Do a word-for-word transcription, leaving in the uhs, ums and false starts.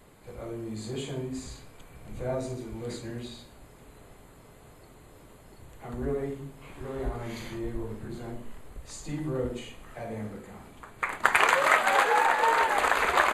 got other musicians, and thousands of listeners. I'm really, really honored to be able to present Steve Roach at AMBICON.